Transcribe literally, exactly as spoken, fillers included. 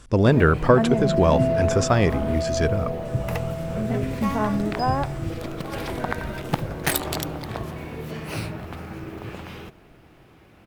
The lender parts with his wealth and society uses it up. 감사합니다.